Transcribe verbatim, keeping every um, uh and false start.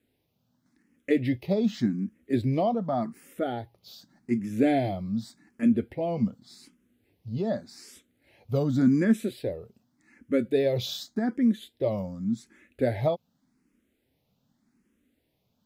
Education is not about facts, exams, and diplomas. Yes, those are necessary, but they are stepping stones to help